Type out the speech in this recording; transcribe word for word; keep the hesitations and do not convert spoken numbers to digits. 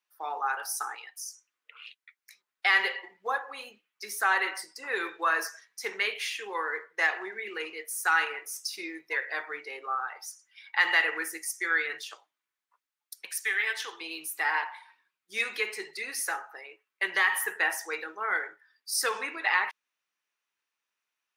fall out of science. And what we decided to do was to make sure that we related science to their everyday lives and that it was experiential. Experiential means that you get to do something, and that's the best way to learn. So we would actually